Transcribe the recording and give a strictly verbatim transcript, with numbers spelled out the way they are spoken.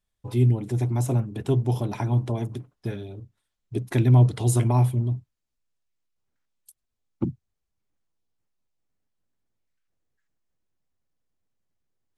دين والدتك مثلا بتطبخ ولا حاجة وانت واقف بت... بتكلمها وبتهزر معاها في الم...